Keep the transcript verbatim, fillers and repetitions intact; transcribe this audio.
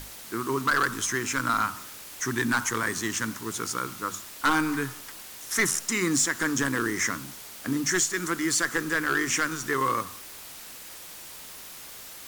those by registration are through the naturalization process. Just, and fifteen second generation. And interesting for these second generations, they were